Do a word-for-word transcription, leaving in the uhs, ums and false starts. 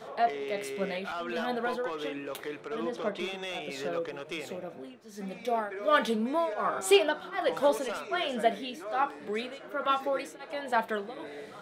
epic explanation behind the resurrection. In this particular episode, he sort of leaves us in the dark, wanting more. See, in the pilot, Coulson explains that he stopped breathing for about forty seconds after Loki.